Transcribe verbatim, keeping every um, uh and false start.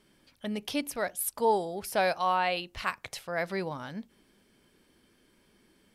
And the kids were at school, so I packed for everyone.